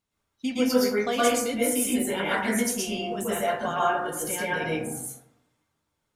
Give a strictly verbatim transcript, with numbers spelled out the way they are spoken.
He was, he was replaced mid-season after his team was at the bottom of the standings.